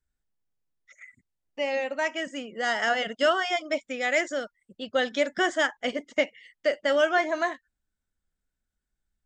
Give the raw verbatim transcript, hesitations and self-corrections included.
De verdad que sí. A, a ver, yo voy a investigar eso y cualquier cosa, este, te, te vuelvo a llamar.